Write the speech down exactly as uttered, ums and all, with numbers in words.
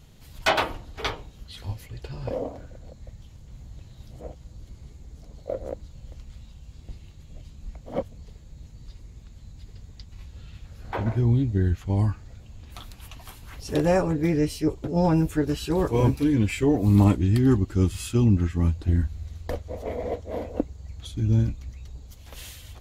It's awfully tight. Didn't go in very far. So that would be the short one for the short well, one. Well, I'm thinking the short one might be here because the cylinder's right there. See that?